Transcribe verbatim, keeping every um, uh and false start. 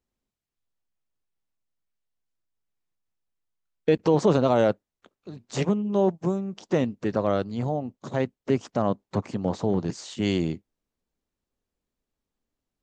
えっと、そうですね。だから、自分の分岐点って、だから日本帰ってきたの時もそうですし、